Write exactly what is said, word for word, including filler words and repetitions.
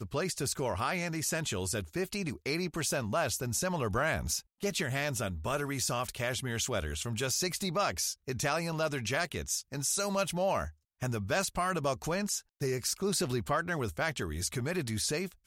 the place to score high-end essentials at fifty to eighty percent less than similar brands. Get your hands on buttery soft cashmere sweaters from just sixty bucks, Italian leather jackets, and so much more. And the best part about Quince, they exclusively partner with factories committed to safe,